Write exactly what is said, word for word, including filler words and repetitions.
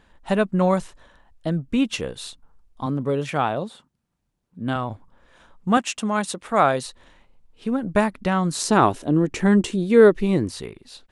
head up north and beaches on the British Isles? No. Much to my surprise, he went back down south and returned to European seas.